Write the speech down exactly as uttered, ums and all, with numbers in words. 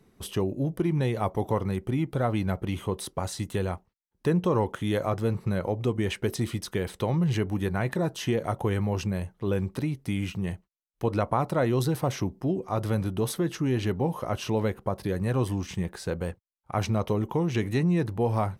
úprimnej a pokornej prípravy na príchod Spasiteľa. Tento rok je adventné obdobie špecifické v tom, že bude najkratšie ako je možné, len tri týždne. Podľa pátra Jozefa Šupu advent dosvedčuje, že Boh a človek patria nerozlučne k sebe. Až natoľko, že kde niet Boha,